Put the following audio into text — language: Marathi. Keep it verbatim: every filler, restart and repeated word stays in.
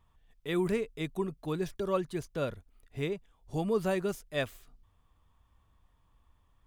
एवढे एकूण कोलेस्टेरॉलचे स्तर हे होमोझायगस एफ.